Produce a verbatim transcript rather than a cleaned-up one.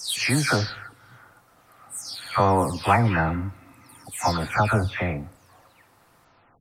Jesus saw a blind man on the Sabbath day.